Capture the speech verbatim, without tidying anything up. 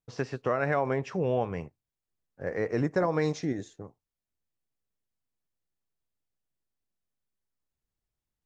você se torna realmente um homem. É, é- é literalmente isso.